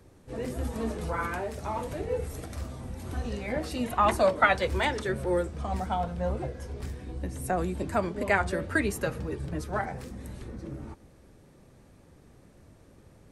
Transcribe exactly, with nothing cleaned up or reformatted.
This is Miz Rye's office here. She's also a project manager for Palmer Hall Development. So you can come and pick out your pretty stuff with Miz Rye.